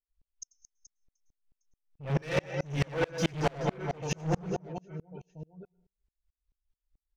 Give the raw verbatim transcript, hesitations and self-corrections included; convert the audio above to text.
La mer est relativement peu profonde.